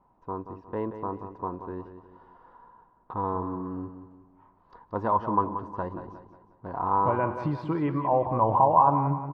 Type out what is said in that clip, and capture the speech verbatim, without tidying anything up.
zwanzig, Spain zwanzig zwanzig, ähm, was ja auch schon mal ein gutes Zeichen ist. Weil, A, Weil dann ziehst du eben auch Know-how an,